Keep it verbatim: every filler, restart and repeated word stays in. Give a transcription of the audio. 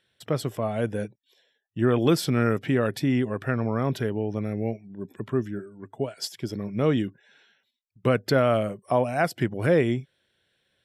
specify that you're a listener of P R T or Paranormal Roundtable, then I won't re- approve your request because I don't know you. But uh, I'll ask people, hey,